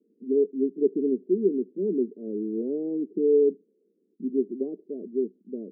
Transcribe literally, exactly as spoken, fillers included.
you'll, you're, what you're going to see in the film is a long kid. You just watch that, just that